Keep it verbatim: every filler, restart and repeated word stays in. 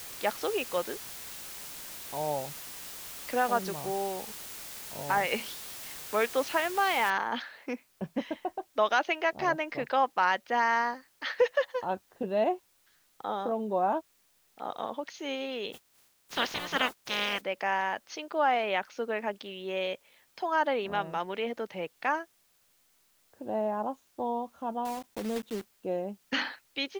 약속이 있거든? 어. 그래가지고 어. 아이 뭘 또 설마야. 너가 생각하는 알았어. 그거 맞아. 아, 그래? 어, 그런 거야? 어, 어, 혹시 조심스럽게 내가 친구와의 약속을 가기 위해 통화를 이만 어. 마무리해도 될까? 그래, 알았어. 가라. 보내줄게. 삐지